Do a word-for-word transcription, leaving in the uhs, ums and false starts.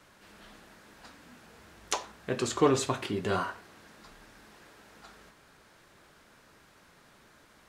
Eto skoro svaki dan.